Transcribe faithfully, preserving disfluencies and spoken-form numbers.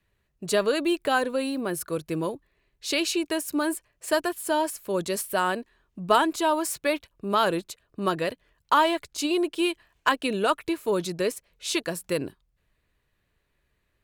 جوٲبی کاروٲیی منٛز کوٚر تِمَو شےٚ شیٖتس منٛز ستتھ ساس فوجس سان بانچاوس پٮ۪ٹھ مارٕچ مگر آیکھ چیٖنہ کہِ اکہ لۄکٹہِ فوجہِ دٔسۍ شکست دِنہٕ۔